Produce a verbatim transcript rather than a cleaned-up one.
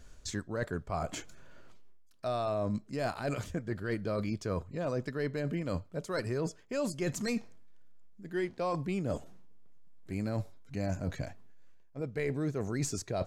It's your record, Potch. Um, yeah, I don't. The Great Dog Ito. Yeah, like the Great Bambino. That's right, Hills. Hills gets me. The Great Dog Bino. Bino. Yeah, okay. I'm the Babe Ruth of Reese's Cups.